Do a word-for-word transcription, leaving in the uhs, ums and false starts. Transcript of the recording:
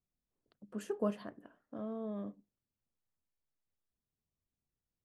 不是国产的。嗯，